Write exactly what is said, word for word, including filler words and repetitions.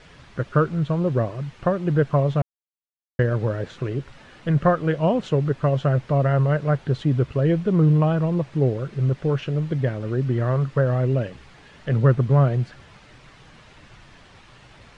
The curtains on the rod, partly because I there where I sleep, and partly also because I thought I might like to see the play of the moonlight on the floor in the portion of the gallery beyond where I lay, and where the blinds